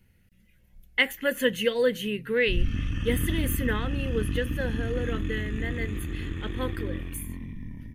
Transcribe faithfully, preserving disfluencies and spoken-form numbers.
Experts of geology agree. Yesterday's tsunami was just the herald of the imminent apocalypse.